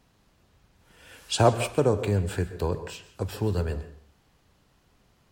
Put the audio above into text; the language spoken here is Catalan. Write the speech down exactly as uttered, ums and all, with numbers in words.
Saps però què han fet tots? Absolutament.